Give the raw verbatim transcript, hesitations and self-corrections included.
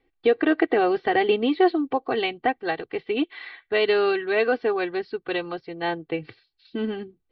Yo creo que te va a gustar. Al inicio es un poco lenta, claro que sí, pero luego se vuelve súper emocionante.